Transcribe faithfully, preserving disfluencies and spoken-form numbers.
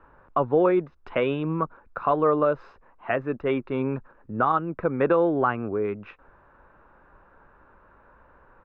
Avoid tame, colorless, hesitating, non-committal language.